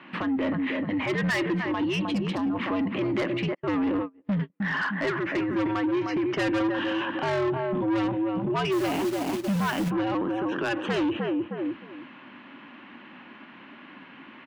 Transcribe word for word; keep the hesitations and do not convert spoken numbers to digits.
funding, then head on over to my YouTube channel for an in-depth tutorial. Everything's on my YouTube channel. Um, well, while you're there, you might as well subscribe too.